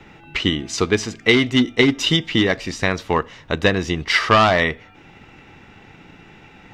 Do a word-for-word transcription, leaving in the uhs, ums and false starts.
P. So this is A D, A T P actually stands for adenosine tri